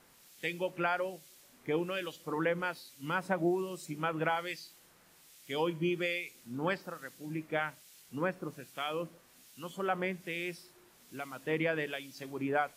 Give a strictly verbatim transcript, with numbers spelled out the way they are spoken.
tengo claro que uno de los problemas más agudos y más graves que hoy vive nuestra República, nuestros estados, no solamente es la materia de la inseguridad,